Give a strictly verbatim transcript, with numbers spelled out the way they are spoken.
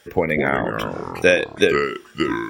pointing, pointing out, out that, that, that